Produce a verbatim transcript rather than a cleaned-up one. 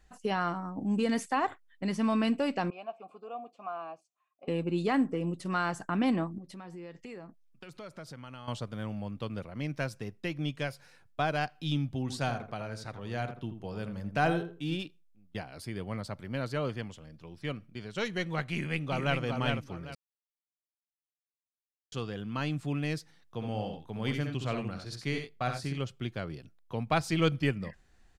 hacia un bienestar en ese momento y también hacia un futuro mucho más eh, brillante y mucho más ameno, mucho más divertido. Entonces, toda esta semana vamos a tener un montón de herramientas, de técnicas para impulsar, para desarrollar tu poder mental y ya, así de buenas a primeras, ya lo decíamos en la introducción. Dices, hoy vengo aquí, vengo a hablar de mindfulness. Eso del mindfulness, como, como dicen tus alumnas, es que Pasi lo explica bien. Con Pasi lo entiendo.